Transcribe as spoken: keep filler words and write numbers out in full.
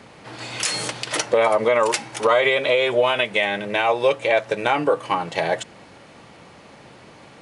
But I'm going to write in A one again, and now look at the number contacts.